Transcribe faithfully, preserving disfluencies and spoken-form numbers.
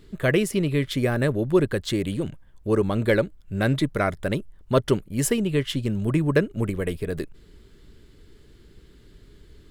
கடைசி நிகழ்ச்சியான ஒவ்வொரு கச்சேரியும் ஒரு மங்களம், நன்றி பிரார்த்தனை மற்றும் இசை நிகழ்ச்சியின் முடிவுடன் முடிவடைகிறது.